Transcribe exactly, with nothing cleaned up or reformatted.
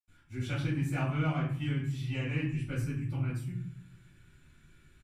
Je cherchais des serveurs et puis, euh, puis j'y allais et puis je passais du temps là-dessus.